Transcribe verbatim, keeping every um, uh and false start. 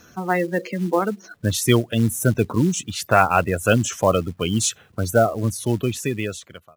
Vai da Camboard. Nasceu em Santa Cruz e está há dez anos fora do país, mas já lançou dois C Ds gravados.